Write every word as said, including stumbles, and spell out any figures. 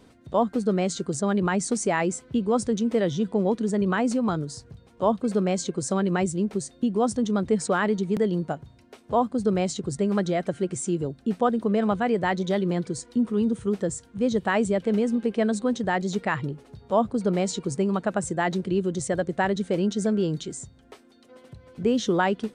Porcos domésticos são animais sociais, e gostam de interagir com outros animais e humanos. Porcos domésticos são animais limpos, e gostam de manter sua área de vida limpa. Porcos domésticos têm uma dieta flexível, e podem comer uma variedade de alimentos, incluindo frutas, vegetais e até mesmo pequenas quantidades de carne. Porcos domésticos têm uma capacidade incrível de se adaptar a diferentes ambientes. Deixe o like,